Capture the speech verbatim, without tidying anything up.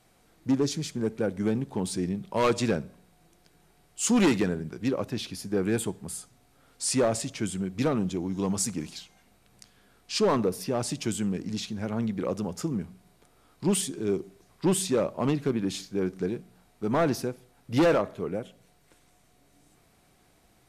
Birleşmiş Milletler Güvenlik Konseyi'nin acilen Suriye genelinde bir ateşkesi devreye sokması, siyasi çözümü bir an önce uygulaması gerekir. Şu anda siyasi çözümle ilişkin herhangi bir adım atılmıyor. Rus, e, Rusya, Amerika Birleşik Devletleri ve maalesef diğer aktörler